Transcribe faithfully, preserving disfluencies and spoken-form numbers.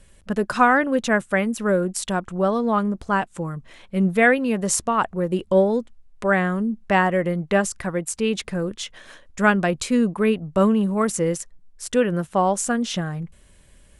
But the car in which our friends rode stopped well along the platform and very near the spot where the old, brown, battered, and dust-covered stagecoach, drawn by two great bony horses, stood in the fall sunshine.